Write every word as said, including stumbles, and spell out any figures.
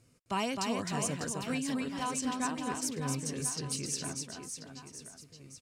Viator has over three hundred thousand travel experiences to choose from.